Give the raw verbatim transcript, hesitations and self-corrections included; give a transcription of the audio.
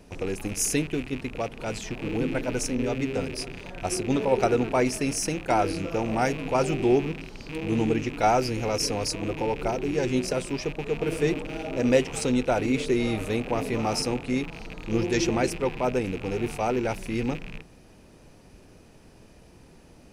Fortaleza tem cento e oitenta e quatro casos de chikungunya para cada cem mil habitantes. A segunda colocada no país tem cem casos, então mais, quase o dobro do número de casos em relação à segunda colocada, e a gente se assusta porque o prefeito é médico sanitarista e vem com a afirmação que nos deixa mais preocupados ainda. Quando ele fala, ele afirma